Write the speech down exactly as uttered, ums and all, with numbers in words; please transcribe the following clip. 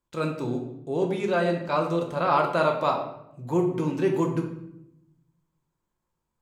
ಟ್ರಂತೂ ಓಬಿರಾಯನ್ ಕಾಲ್ದೋರ್ ಥರ ಆಡ್ತಾರಪ, ಗೊಡ್ಡು ಅಂದ್ರೆ ಗೊಡ್ಡು.